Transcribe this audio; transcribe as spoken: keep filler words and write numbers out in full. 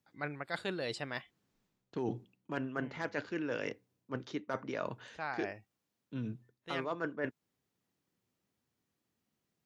มันมันก็ขึ้นเลยใช่ไหมถูกมันมันแทบจะขึ้นเลยมันคิดแป๊บเดียวใช่อืมเอาว่ามันเป็น